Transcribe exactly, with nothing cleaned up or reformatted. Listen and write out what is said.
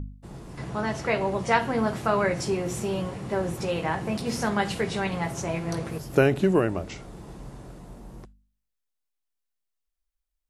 Well, that's great. Well, we'll definitely look forward to seeing those data. Thank you so much for joining us today. I really appreciate it. Thank you very much.